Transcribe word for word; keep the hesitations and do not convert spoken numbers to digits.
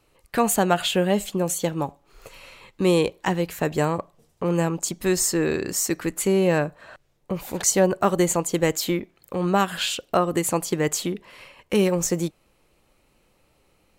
quand ça marcherait financièrement. Mais avec Fabien, on a un petit peu ce, ce côté, euh, on fonctionne hors des sentiers battus, on marche hors des sentiers battus, et on se dit